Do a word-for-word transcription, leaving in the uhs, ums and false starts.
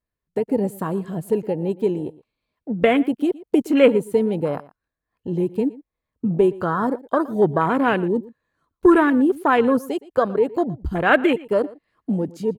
تک رسائی حاصل کرنے کے لیے بینک کے پچھلے حصے میں گیا، لیکن بیکار اور غبار آلود پرانی فائلوں سے کمرے کو بھرا دیکھ کر مجھے